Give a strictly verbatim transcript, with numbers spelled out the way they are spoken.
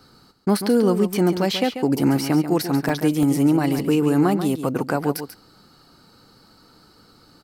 Но стоило выйти на площадку, где мы всем курсом каждый день занимались боевой магией под руководством